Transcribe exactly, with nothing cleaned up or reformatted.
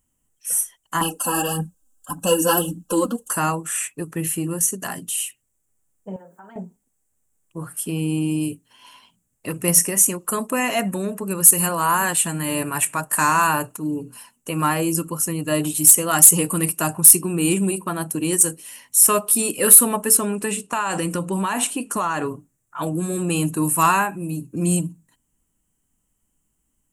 Ai, cara, apesar de todo o caos, eu prefiro a cidade. Eu também. Porque eu penso que assim, o campo é, é bom porque você relaxa, né? É mais pacato, tem mais oportunidade de, sei lá, se reconectar consigo mesmo e com a natureza. Só que eu sou uma pessoa muito agitada, então por mais que, claro, algum momento eu vá me, me